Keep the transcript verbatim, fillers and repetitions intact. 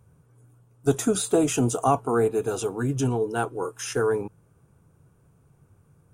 The two stations operated as a regional network sharing